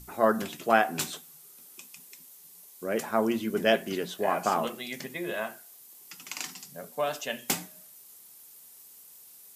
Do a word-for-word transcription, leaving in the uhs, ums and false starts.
hardness flattens. Right? How easy would that be to swap Absolutely, out? Absolutely, you could do that. No question.